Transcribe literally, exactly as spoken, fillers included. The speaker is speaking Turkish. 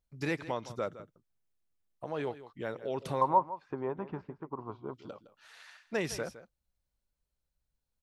direkt mantı derdim. Ama yok. Yani ortalama seviyede kesinlikle kuru fasulye pilav. Neyse.